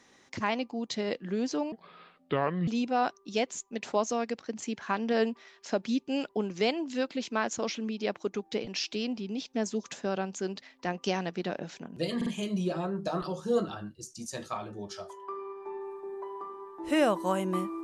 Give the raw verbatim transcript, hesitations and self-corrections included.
keine gute Lösung. Dann lieber jetzt mit Vorsorgeprinzip handeln, verbieten und wenn wirklich mal Social-Media-Produkte entstehen, die nicht mehr suchtfördernd sind, dann gerne wieder öffnen. Wenn Handy an, dann auch Hirn an, ist die zentrale Botschaft. Hörräume.